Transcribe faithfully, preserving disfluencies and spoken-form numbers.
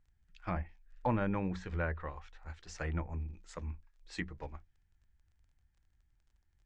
Hi. On a normal civil aircraft, I have to say, not on some super bomber.